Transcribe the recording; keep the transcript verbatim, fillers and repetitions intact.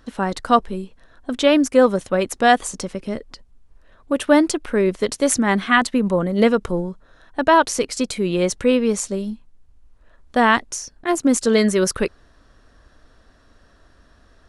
certified copy of James Gilverthwaite's birth certificate, which went to prove that this man had been born in Liverpool about sixty-two years previously. That, as Mister Lindsay was quick